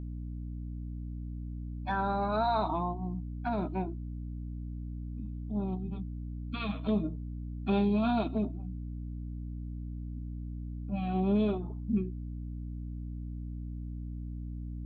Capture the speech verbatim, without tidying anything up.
อ๋ออ๋ออืมอืมอืมอืมอืมอืมอืมอืมอืม